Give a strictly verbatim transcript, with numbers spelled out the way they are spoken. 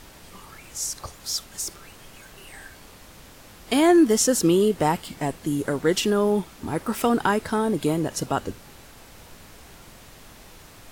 Rory's close whispering in your ear. And this is me back at the original microphone icon. Again, that's about the